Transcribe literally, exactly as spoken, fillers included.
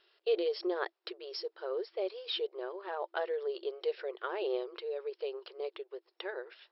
It is not to be supposed that he should know how utterly indifferent I am to everything connected with the turf.